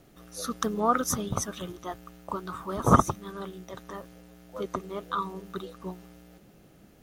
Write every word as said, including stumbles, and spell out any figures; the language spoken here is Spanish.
Su temor se hizo realidad cuando fue asesinado al intentar detener a un bribón.